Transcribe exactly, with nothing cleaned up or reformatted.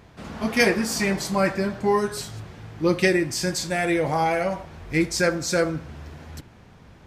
Okay, this is Sam Smythe Imports, located in Cincinnati, Ohio, eight seven seven